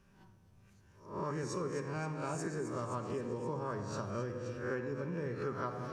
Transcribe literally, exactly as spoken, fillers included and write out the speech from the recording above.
Bảo hiểm xã hội Việt Nam đã xây dựng và hoàn thiện bộ câu hỏi trả lời về những vấn đề thường gặp